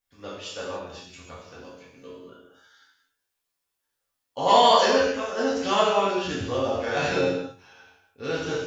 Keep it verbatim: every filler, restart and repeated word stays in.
Ben bir şeyler vallahi şimdi çok hatırlamam filmin adını. Aa evet lan evet galiba öyle bir şeydi lan Berkay. Aynen. Evet evet.